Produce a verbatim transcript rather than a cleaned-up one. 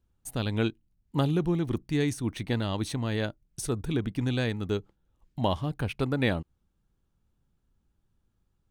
സ്ഥലങ്ങൾ നല്ലപോലെ വൃത്തിയായി സൂക്ഷിക്കാൻ ആവശ്യമായ ശ്രദ്ധ ലഭിക്കുന്നില്ല എന്നത് മഹാകഷ്ടം തന്നെയാണ്.